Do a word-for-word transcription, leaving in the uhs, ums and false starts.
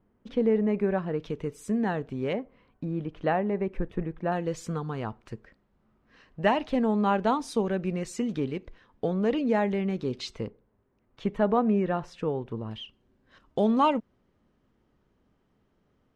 ilkelerine göre hareket etsinler diye iyiliklerle ve kötülüklerle sınama yaptık. Derken onlardan sonra bir nesil gelip onların yerlerine geçti. Kitaba mirasçı oldular. Onlar